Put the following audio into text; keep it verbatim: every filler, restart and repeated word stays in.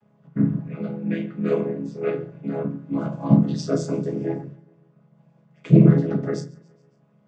I don't make millions, or, you know, my father just says something here. Can you imagine a person